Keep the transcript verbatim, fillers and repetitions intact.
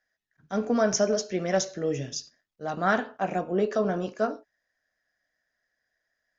Han començat les primeres pluges, la mar es rebolica una mica.